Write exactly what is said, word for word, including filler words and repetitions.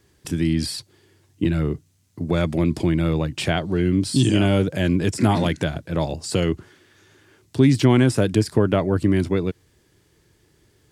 to these, you know, web one point oh like chat rooms, yeah. you know, and it's not like that at all. So please join us at discord dot working mans weightlifting.